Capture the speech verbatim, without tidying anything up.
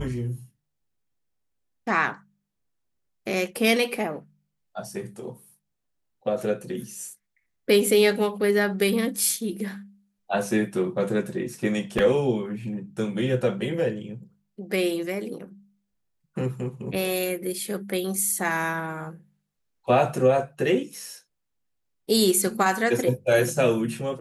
Fugiu. Tá. É Kenan e Kel. Acertou. Quatro a três. Pensei em alguma coisa bem antiga. Acertou. Quatro a três. Kenikel hoje também já tá bem velhinho. Bem velhinho. É, deixa eu pensar. Quatro a três. Isso, quatro a Se três. acertar essa última,